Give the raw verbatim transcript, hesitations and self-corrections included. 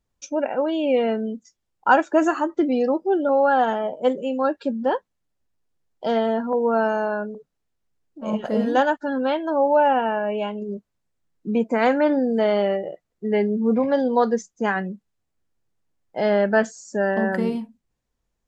مشهور قوي. آم، اعرف كذا حد بيروحوا اللي هو ال اي ماركت ده. آه، هو اللي اوكي. انا فاهماه ان هو يعني بيتعمل آه، للهدوم المودست يعني. آه، بس آم، اوكي.